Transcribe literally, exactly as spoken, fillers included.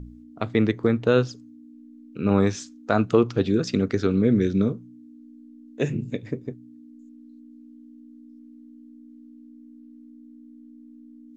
A fin de cuentas, no es tanto autoayuda, sino que son memes, ¿no?